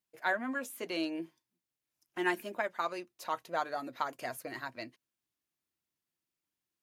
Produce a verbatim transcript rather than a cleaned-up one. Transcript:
I remember sitting, and I think I probably talked about it on the podcast when it happened.